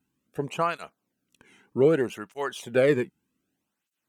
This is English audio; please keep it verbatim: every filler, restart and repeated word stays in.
from China. Reuters reports today that